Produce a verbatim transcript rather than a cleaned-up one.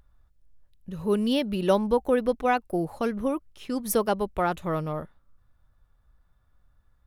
ধোনীয়ে বিলম্ব কৰিব পৰা কৌশলবোৰ ক্ষোভ জগাব পৰা ধৰণৰ